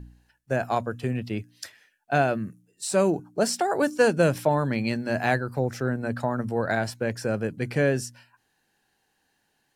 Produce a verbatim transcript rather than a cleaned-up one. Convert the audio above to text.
that opportunity. Um, so let's start with the the farming and the agriculture and the carnivore aspects of it, because